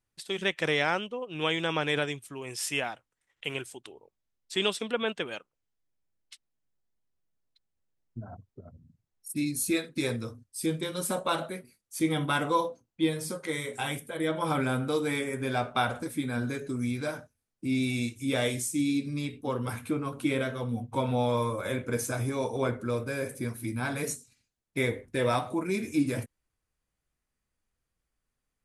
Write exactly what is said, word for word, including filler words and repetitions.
Estoy recreando, no hay una manera de influenciar en el futuro, sino simplemente verlo. Claro, claro. Sí, sí entiendo, sí entiendo esa parte. Sin embargo, pienso que ahí estaríamos hablando de, de la parte final de tu vida y, y ahí sí, ni por más que uno quiera, como, como el presagio o el plot de Destino Final es que te va a ocurrir y ya